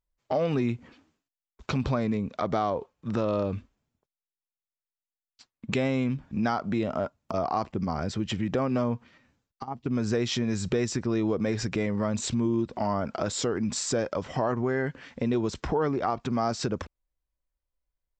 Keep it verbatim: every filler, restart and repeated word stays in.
only complaining about the game not being uh, uh, optimized, which, if you don't know, optimization is basically what makes a game run smooth on a certain set of hardware, and it was poorly optimized to the point